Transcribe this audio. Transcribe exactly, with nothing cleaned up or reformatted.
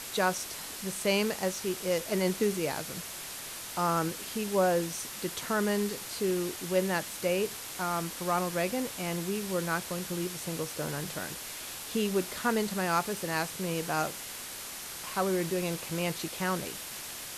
just the same as he is, an enthusiasm. Um, he was determined to win that state um, for Ronald Reagan, and we were not going to leave a single stone unturned. He would come into my office and ask me about how we were doing in Comanche County.